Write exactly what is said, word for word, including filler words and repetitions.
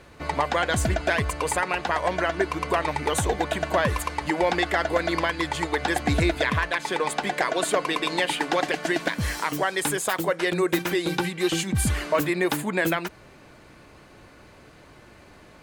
My brother sleep tight. Osama and Pa Umbra make good guano. Your soul will keep quiet. You won't make a gunny manage you with this behavior. Had that shit on speaker. What's your baby? Yes, you want a traitor. I want to say, I they know they pay in video shoots or they know food and I'm.